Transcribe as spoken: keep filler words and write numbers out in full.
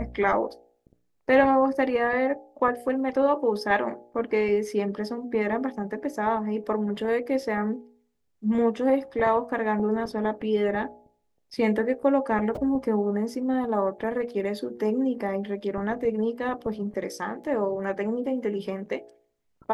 clavos. Pero me gustaría ver cuál fue el método que usaron, porque siempre son piedras bastante pesadas y por mucho de que sean muchos esclavos cargando una sola piedra, siento que colocarlo como que una encima de la otra requiere su técnica y requiere una técnica pues interesante o una técnica inteligente